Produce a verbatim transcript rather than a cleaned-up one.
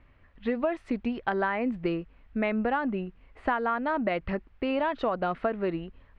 river city alliance ਦੇ ਮੈਂਬਰਾਂ ਦੀ ਸਾਲਾਨਾ ਬੈਠਕ ਤੇਰਾਂ ਚੌਦਾਂ ਫਰਵਰੀ